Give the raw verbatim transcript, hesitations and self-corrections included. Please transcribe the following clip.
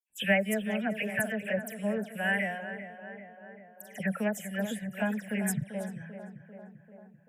že aj Dios možno prichádzať pred svoju tvár a ďakovať sa za to, že Pán, ktorý nás pozná.